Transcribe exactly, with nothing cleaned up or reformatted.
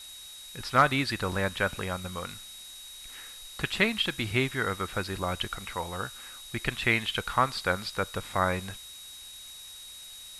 It's not easy to land gently on the moon. To change the behavior of a fuzzy logic controller, we can change the constants that define